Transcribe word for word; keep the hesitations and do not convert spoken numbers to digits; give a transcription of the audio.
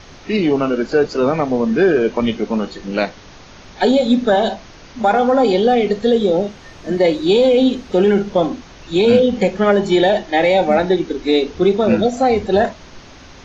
D union ரிசர்ச்ல தான் நம்ம வந்து பண்ணிட்டு இருக்கோம்னு வச்சுக்கோங்களேன். ஐயா, இப்ப பரவலா எல்லா இடத்துலயும் இந்த ஏஐ தொழில்நுட்பம், ஏஐ டெக்னாலஜியில நிறைய வளர்ந்துகிட்டு இருக்கு. குறிப்பா விவசாயத்துல